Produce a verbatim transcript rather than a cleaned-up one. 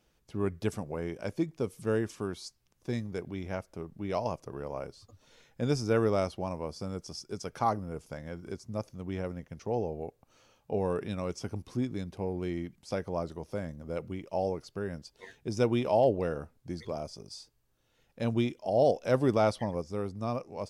through a different way. I think the very first thing that we have to, we all have to realize, and this is every last one of us, and it's a, it's a cognitive thing. It, it's nothing that we have any control over, or, you know, it's a completely and totally psychological thing that we all experience, is that we all wear these glasses. And we all, every last one of us, there is not a